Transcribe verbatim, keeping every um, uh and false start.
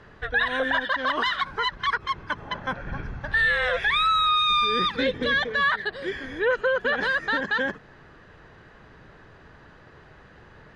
¡Me encanta!